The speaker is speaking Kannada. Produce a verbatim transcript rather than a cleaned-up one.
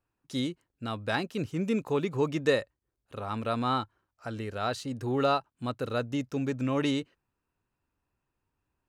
ಬೆಳಗ್ಗಿ ನಾ ಬ್ಯಾಂಕಿನ್ ಹಿಂದಿನ್ ಖೋಲಿಗ್ ಹೋಗಿದ್ದೆ, ರಾಮ್ರಾಮಾ ಅಲ್ಲಿ ರಾಶಿ ಧೂಳಾ ಮತ್ ರದ್ದಿ ತುಂಬಿದ್ ನೋಡಿ